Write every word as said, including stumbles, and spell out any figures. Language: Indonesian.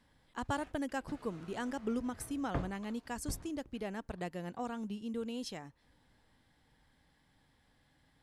Aparat penegak hukum dianggap belum maksimal menangani kasus tindak pidana perdagangan orang di Indonesia.